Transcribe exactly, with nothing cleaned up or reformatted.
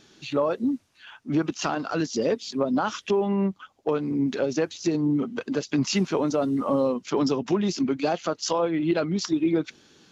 Leuten. Wir bezahlen alles selbst, Übernachtung und äh, selbst den, das Benzin für, unseren, äh, für unsere Bullis und Begleitfahrzeuge, jeder Müsli-Riegel